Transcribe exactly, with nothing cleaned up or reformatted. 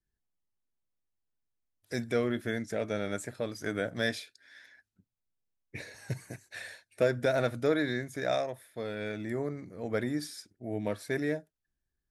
الدوري الفرنسي، اه ده انا ناسي خالص، ايه ده، ماشي. طيب ده انا في الدوري الفرنسي اعرف آه، ليون وباريس ومارسيليا